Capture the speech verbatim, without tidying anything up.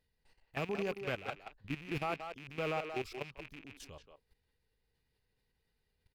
এমনই এক মেলা দিল্লি হাট ঈদ মেলা ও সম্প্রীতি উৎসব।